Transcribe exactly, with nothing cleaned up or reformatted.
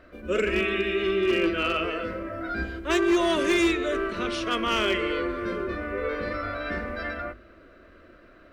רינה, אני אוהב את השמיים